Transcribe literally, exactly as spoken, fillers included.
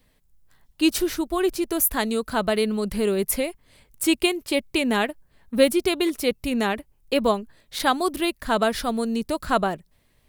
কিছু সুপরিচিত স্থানীয় খাবারের মধ্যে রয়েছে চিকেন চেট্টিনাড়, ভেজিটেবল চেট্টিনাড় এবং সামুদ্রিক খাবার সমন্বিত খাবার।